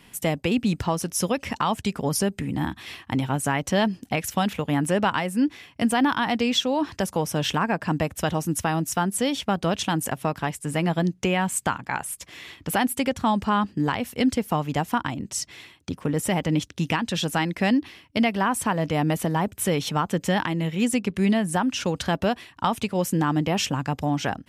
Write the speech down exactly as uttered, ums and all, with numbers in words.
der Babypause zurück auf die große Bühne. An ihrer Seite Ex-Freund Florian Silbereisen. In seiner A R D-Show Das große Schlager-Comeback zweitausendzweiundzwanzig war Deutschlands erfolgreichste Sängerin der Stargast. Das einstige Traumpaar live im T V wieder vereint. Die Kulisse hätte nicht gigantischer sein können. In der Glashalle der Messe Leipzig wartete eine riesige Bühne samt Showtreppe auf die großen Namen der Schlagerbranche.